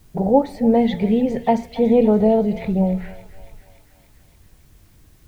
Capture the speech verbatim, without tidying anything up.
Grosses mèches grises aspiraient l'odeur du triomphe.